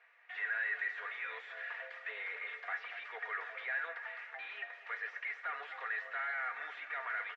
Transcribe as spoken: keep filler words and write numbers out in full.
Llena de, de sonidos del Pacífico colombiano y pues es que estamos con esta música maravillosa.